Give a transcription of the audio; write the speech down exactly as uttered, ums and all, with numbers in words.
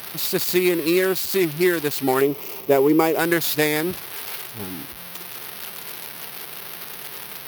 to see and ears to hear this morning, that we might understand um,